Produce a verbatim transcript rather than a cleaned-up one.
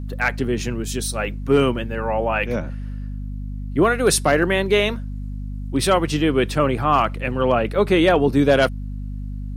Activision was just like, boom, and they were all like, yeah. you want to do a Spider-Man game? We saw what you did with Tony Hawk, and we're like, okay, yeah, we'll do that after